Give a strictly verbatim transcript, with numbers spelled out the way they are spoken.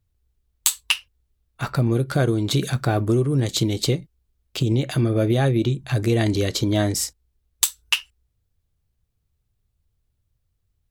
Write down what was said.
Akamuri karungi aka bururu na kinekye kiine amababi abiri ag'erangi ya kinyaatsi.